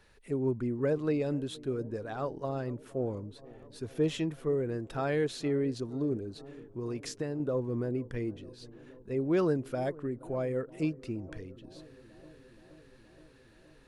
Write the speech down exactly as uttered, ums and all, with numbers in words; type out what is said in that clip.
it will be readily understood that outline forms sufficient for an entire series of lunas will extend over many pages. They will, in fact, require eighteen pages.